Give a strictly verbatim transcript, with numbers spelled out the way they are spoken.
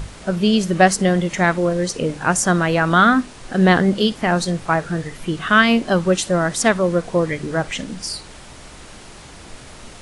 Of these, the best known to travelers is Asamayama, a mountain eight thousand five hundred feet high, of which there are several recorded eruptions.